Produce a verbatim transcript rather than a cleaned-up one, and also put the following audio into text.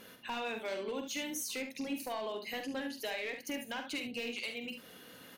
However, Lütjens strictly followed Hitler's directive not to engage enemy